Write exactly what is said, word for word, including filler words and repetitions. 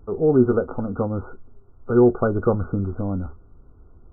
So all these electronic drummers, they all play the Drum Machine Designer.